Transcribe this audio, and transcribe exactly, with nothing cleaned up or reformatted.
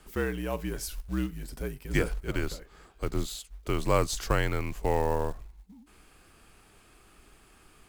fairly obvious route you have to take, is yeah, it? Yeah, it okay. is. Like there's there's lads training for